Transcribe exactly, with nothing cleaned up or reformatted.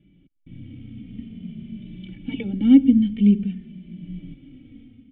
Алена Апина клипы.